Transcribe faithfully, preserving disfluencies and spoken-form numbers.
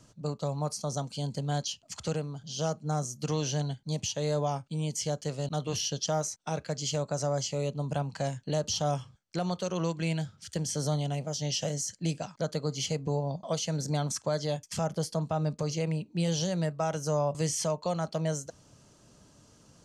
Był to mocno zamknięty mecz, w którym żadna z drużyn nie przejęła inicjatywy na dłuższy czas. Arka dzisiaj okazała się o jedną bramkę lepsza. Dla Motoru Lublin w tym sezonie najważniejsza jest liga. Dlatego dzisiaj było osiem zmian w składzie. Twardo stąpamy po ziemi, mierzymy bardzo wysoko, natomiast